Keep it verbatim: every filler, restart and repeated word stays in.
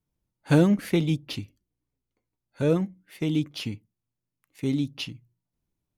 Ranfelite, Ranfelite, Felite